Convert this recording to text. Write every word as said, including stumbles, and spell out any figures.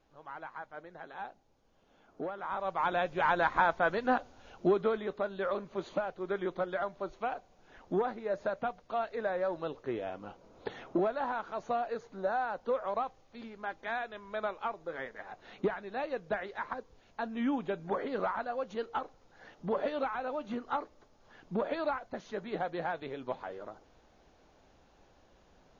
هم على حافة منها الآن، والعرب على على حافة منها، ودول يطلعون فوسفات ودول يطلعون فوسفات، وهي ستبقى إلى يوم القيامة، ولها خصائص لا تعرف في مكان من الأرض غيرها. يعني لا يدعي أحد أن يوجد بحيرة على وجه الأرض بحيرة على وجه الأرض بحيرة تشبيه بهذه البحيرة.